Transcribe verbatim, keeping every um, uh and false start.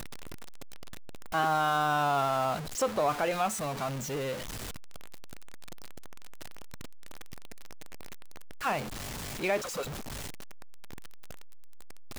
あー、ちょっとわかります、その感じ。はい。意外とそうです。